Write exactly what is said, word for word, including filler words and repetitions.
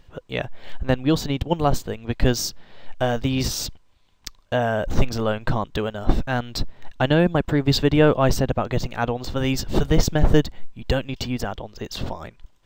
But yeah, and then we also need one last thing, because uh, these uh, things alone can't do enough. And I know in my previous video I said about getting add-ons for these. For this method, you don't need to use add-ons, it's fine.